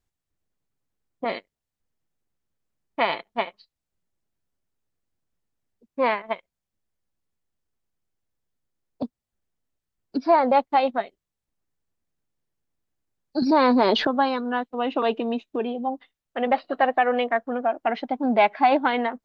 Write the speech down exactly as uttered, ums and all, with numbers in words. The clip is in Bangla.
হ্যাঁ, হ্যাঁ, হ্যাঁ, হ্যাঁ, হ্যাঁ, হ্যাঁ, দেখাই হয়। হ্যাঁ, হ্যাঁ, সবাই আমরা সবাই সবাইকে মিস করি, এবং মানে ব্যস্ততার কারণে কখনো কারো কারোর সাথে এখন দেখাই হয় না।